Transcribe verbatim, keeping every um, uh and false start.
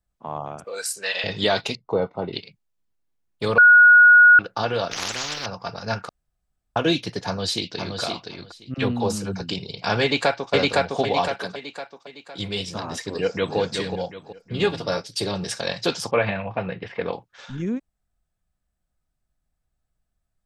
はい。そうですね。いや、結構やっぱり、ヨーロあるあるなのかな。なんか、歩いてて楽しいというか、う旅行するときん。に、アメリカとかだともうほぼ歩かないイメージなんああ、ですけど、りょ旅そうですね。行中も。ニューヨークとかうん。だと違うんですかね。ちょっとそこら辺わかんないんですけど。ニュー